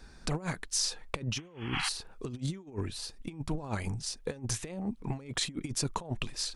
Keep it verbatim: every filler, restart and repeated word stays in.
attracts, cajoles, lures, entwines, and then makes you its accomplice.